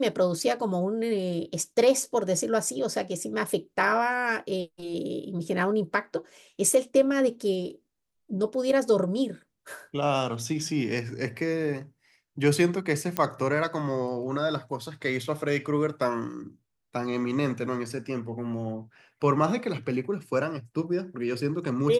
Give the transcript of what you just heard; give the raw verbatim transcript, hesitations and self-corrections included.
me producía como un eh, estrés, por decirlo así, o sea, que sí me afectaba eh, eh, y me generaba un impacto, es el tema de que no pudieras dormir. Claro, sí, sí, es, es que yo siento que ese factor era como una de las cosas que hizo a Freddy Krueger tan, tan eminente, ¿no? En ese tiempo, como por más de que las películas fueran estúpidas, porque yo siento que muchas